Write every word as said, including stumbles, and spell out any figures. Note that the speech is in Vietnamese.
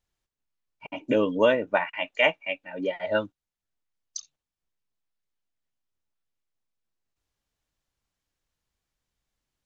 Hạt đường với và hạt cát, hạt nào dài hơn?